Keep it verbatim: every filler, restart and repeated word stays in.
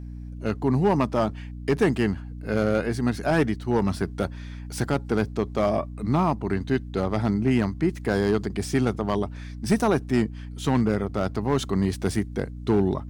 Kun huomataan, etenkin esimerkiksi äidit huomasi, että sä kattelet tota naapurin tyttöä vähän liian pitkään ja jotenkin sillä tavalla, niin sitten alettiin sondeerata, että voisiko niistä sitten tulla